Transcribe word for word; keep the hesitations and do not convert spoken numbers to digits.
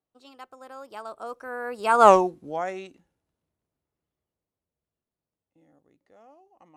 Changing it up a little, yellow ochre, yellow white. Here we go. I'm